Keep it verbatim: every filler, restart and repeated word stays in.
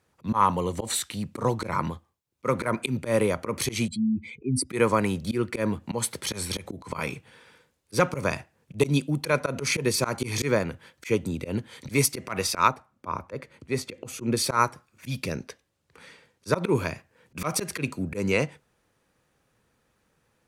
Mám lvovský program. Program Impéria pro přežití, inspirovaný dílkem Most přes řeku Kwai. Za prvé, denní útrata do šedesáti hřiven, všední den, dvě stě padesát, pátek, dvě stě osmdesát, víkend. Za druhé, dvacet kliků denně,